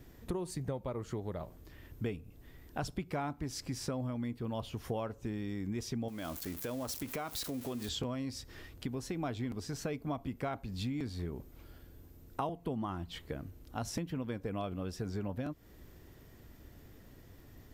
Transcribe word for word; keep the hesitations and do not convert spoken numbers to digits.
trouxe então para o show rural? Bem, as picapes que são realmente o nosso forte nesse momento. Então, as picapes com condições que você imagina, você sair com uma picape diesel automática a cento e noventa e nove mil novecentos e noventa